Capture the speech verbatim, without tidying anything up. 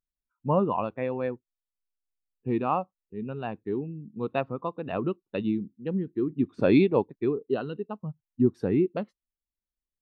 mới gọi là ca o lờ. Thì đó, thì nên là, kiểu, người ta phải có cái đạo đức, tại vì giống như, kiểu, dược sĩ đồ các kiểu, ảnh lên TikTok mà, dược sĩ, bác